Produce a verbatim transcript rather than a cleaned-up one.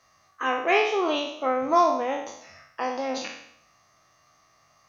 I raised the lid for a moment and then